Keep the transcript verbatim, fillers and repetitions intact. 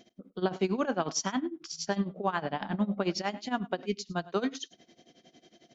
La figura del sant s'enquadra en un paisatge amb petits matolls.